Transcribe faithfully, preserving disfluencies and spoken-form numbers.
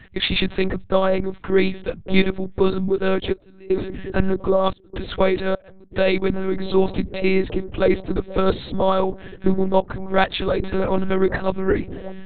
If she should think of dying of grief, that beautiful bosom would urge her to live, and her glass would persuade her, and the day when her exhausted tears give place to the first smile, who will not congratulate her on her recovery.